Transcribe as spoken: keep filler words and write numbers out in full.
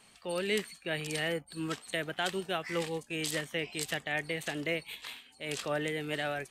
College का ही है। तो बता दूं कि आप लोगों की, जैसे कि सैटरडे संडे कॉलेज है मेरा वर्क